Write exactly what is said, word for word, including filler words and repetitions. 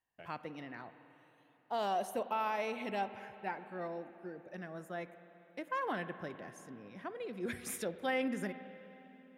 okay. popping in and out. Uh, so I hit up that girl group and I was like, if I wanted to play Destiny, how many of you are still playing? Does any